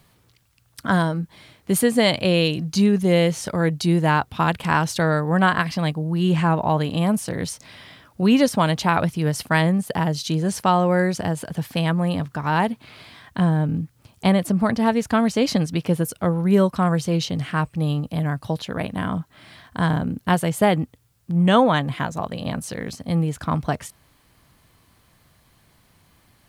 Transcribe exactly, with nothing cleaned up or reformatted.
Um, this isn't a do this or do that podcast, or we're not acting like we have all the answers. We just want to chat with you as friends, as Jesus followers, as the family of God. Um, and it's important to have these conversations because it's a real conversation happening in our culture right now. Um, as I said, no one has all the answers in these complex